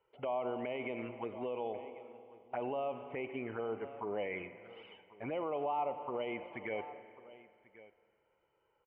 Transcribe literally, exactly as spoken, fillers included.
daughter Megan was little, I loved taking her to parades. And there were a lot of parades to go to.